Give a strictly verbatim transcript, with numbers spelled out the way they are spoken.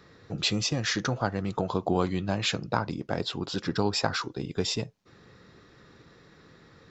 永清县是中华人民共和国云南省大理白族自治州下属的一个县。